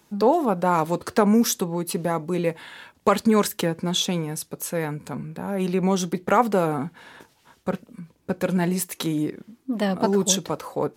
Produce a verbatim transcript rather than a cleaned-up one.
довода, вот к тому, чтобы у тебя были партнерские отношения с пациентом, да, или, может быть, правда, патерналистский да, подход. лучший подход.